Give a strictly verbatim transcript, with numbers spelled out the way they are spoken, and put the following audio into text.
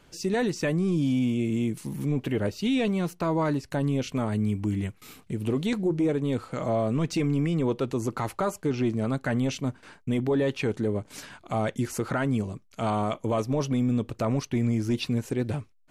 Селялись они и внутри России они оставались, конечно, они были и в других губерниях, но, тем не менее, вот эта закавказская жизнь, она, конечно, наиболее отчетливо их сохранила. Возможно, именно потому, что иноязычная среда.